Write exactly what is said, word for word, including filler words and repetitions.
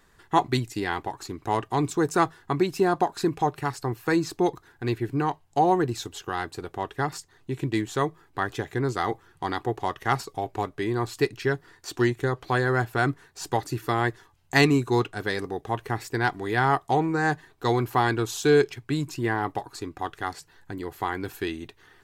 Hot B T R Boxing Pod on Twitter and B T R Boxing Podcast on Facebook. And if you've not already subscribed to the podcast, you can do so by checking us out on Apple Podcasts or Podbean or Stitcher, Spreaker, Player F M, Spotify, any good available podcasting app. We are on there. Go and find us, search B T R Boxing Podcast and you'll find the feed.